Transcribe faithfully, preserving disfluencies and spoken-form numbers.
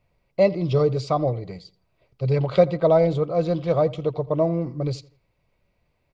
and enjoy the summer holidays. The Democratic Alliance would urgently write to the Kopanong Minister